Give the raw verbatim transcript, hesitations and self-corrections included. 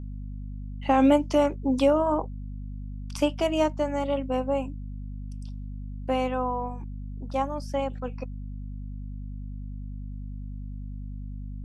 Realmente yo sí quería tener el bebé, pero ya no sé porque